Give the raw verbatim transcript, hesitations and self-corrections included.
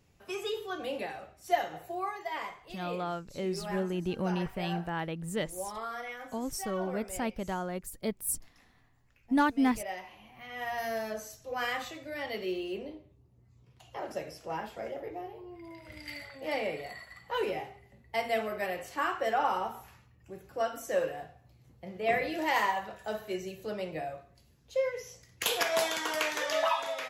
Fizzy Flamingo. So for that, it love is really the only thing that exists. Also, with psychedelics, it's not necessarily a splash of grenadine. That looks like a splash, right, everybody? Yeah, yeah, yeah. Oh, yeah. And then we're going to top it off with club soda. And there you have a Fizzy Flamingo. Cheers. Yay!